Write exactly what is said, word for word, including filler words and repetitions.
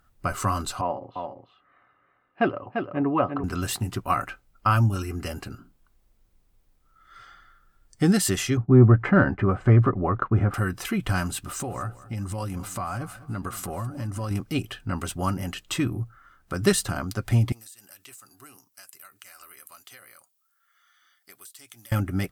by Frans Hals. Hello, hello, and welcome to Listening to Art. I'm William Denton. In this issue, we return to a favorite work we have heard three times before in Volume five, Number four, and Volume eight, Numbers one and two, but this time the painting is in a different room at the Art Gallery of Ontario. It was taken down to make